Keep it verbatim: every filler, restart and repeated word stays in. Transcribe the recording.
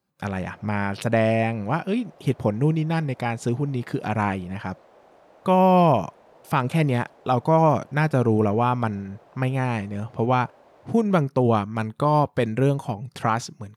อะไรอะมาแสดงว่าเอ้ยเหตุผลนู่นนี่นั่นในการซื้อหุ้นนี้คืออะไรนะครับก็ฟังแค่นี้เราก็น่าจะรู้แล้วว่ามันไม่ง่ายเนอะเพราะว่าหุ้นบางตัวมันก็เป็นเรื่องของ trust เหมือน